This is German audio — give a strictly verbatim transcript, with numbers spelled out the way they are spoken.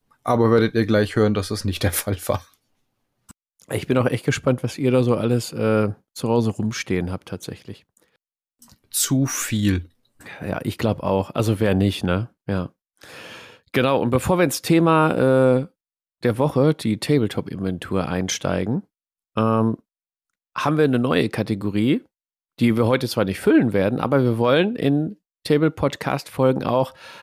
Aber werdet ihr gleich hören, dass das nicht der Fall war. Ich bin auch echt gespannt, was ihr da so alles äh, zu Hause rumstehen habt tatsächlich. Zu viel. Ja, ich glaube auch. Also wer nicht, ne? Ja. Genau, und bevor wir ins Thema äh, der Woche, die Tabletop-Inventur, einsteigen, ähm, haben wir eine neue Kategorie, die wir heute zwar nicht füllen werden, aber wir wollen in Table-Podcast-Folgen auch